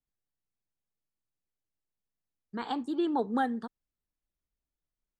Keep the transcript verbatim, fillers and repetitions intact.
Mà em chỉ đi một mình thôi.